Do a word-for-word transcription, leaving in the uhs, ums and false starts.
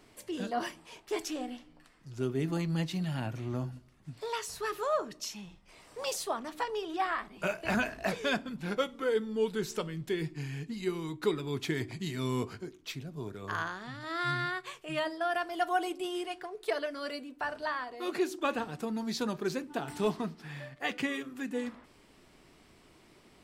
Spillo, uh, piacere. Dovevo immaginarlo. La sua voce mi suona familiare. Uh, uh, beh, modestamente, io con la voce, io ci lavoro. Ah, e allora me lo vuole dire con chi ho l'onore di parlare? Oh, che sbadato, non mi sono presentato. È che, vede...